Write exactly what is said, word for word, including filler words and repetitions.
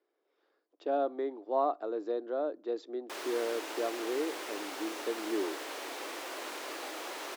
Cha Meng Hua Alexander, Jasmine Ser Xiang Wei, and Vincent Leow.